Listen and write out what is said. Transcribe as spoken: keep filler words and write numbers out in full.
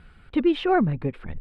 To be sure, my good friend.